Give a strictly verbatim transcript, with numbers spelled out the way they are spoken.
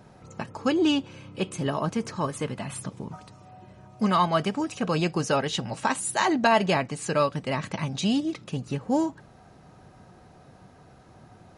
و کلی اطلاعات تازه به دست آورد. اون آماده بود که با یه گزارش مفصل برگرده سراغ درخت انجیر که یهو